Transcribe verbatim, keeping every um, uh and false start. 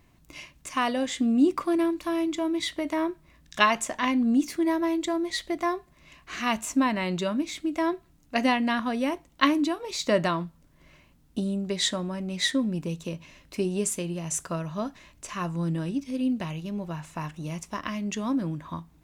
تلاش میکنم تا انجامش بدم، قطعاً میتونم انجامش بدم، حتما انجامش میدم و در نهایت انجامش دادم. این به شما نشون میده که توی یه سری از کارها توانایی دارین برای موفقیت و انجام اونها.